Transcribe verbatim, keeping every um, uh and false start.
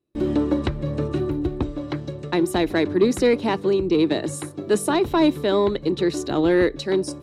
I'm Sci-Fi producer Kathleen Davis. The sci-fi film Interstellar turns